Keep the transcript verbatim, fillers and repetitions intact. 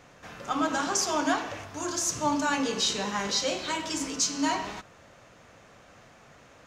Ama daha sonra burada spontan gelişiyor her şey. Herkesin içinden